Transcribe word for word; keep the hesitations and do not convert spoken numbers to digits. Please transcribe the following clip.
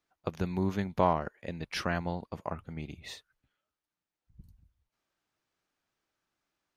of the moving bar in the trammel of Archimedes.